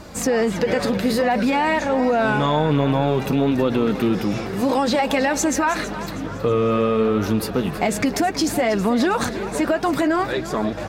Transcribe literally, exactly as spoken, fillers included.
C'est peut-être plus de la bière ou... Euh... Non, non, non, tout le monde boit de tout. De, tout. Vous rangez à quelle heure ce soir ? Euh, je ne sais pas du tout. Est-ce que toi tu sais ? Bonjour, c'est quoi ton prénom ? Alexandre.